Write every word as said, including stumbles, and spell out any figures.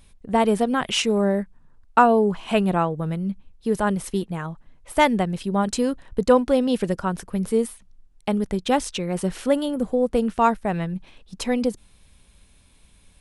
That is, I'm not sure. Oh, hang it all, woman. He was on his feet now. Send them if you want to, but don't blame me for the consequences. And with a gesture, as if flinging the whole thing far from him, he turned his